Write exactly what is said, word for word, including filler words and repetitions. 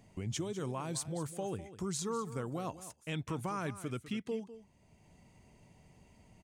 enjoy their lives more fully, preserve their wealth, and provide for the people